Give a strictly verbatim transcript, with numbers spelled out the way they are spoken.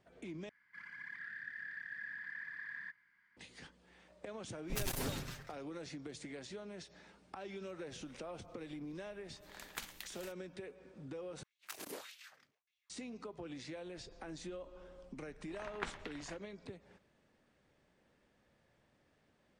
y médica. Hemos abierto algunas investigaciones, hay unos resultados preliminares, solamente debo saber, cinco policiales han sido retirados precisamente